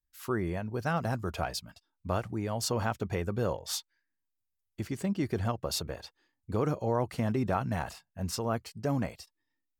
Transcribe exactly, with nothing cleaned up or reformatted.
free and without advertisement, but we also have to pay the bills. If you think you could help us a bit, go to oral candy dot net and select Donate.